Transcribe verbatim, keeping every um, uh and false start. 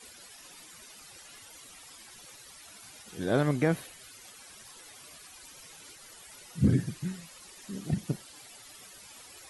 القلم الجاف.